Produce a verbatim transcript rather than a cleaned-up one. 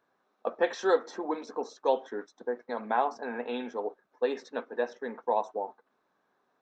A picture of two whimsical sculptures depicting a mouse and an angel placed in a pedestrian crosswalk.